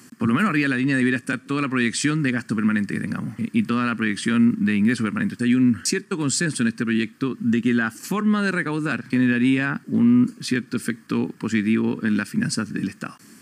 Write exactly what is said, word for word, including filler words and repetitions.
por lo menos arriba de la línea debiera estar toda la proyección de gasto permanente que tengamos y toda la proyección de ingreso permanente. Hay un cierto consenso en este proyecto de que la forma de recaudar generaría un cierto efecto positivo en las finanzas del Estado.